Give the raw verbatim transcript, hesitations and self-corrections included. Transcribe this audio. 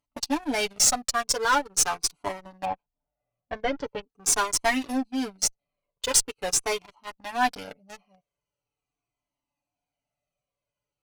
But young ladies sometimes allow themselves to fall in love, and then to think themselves very ill-used, just because they have had no idea in their head.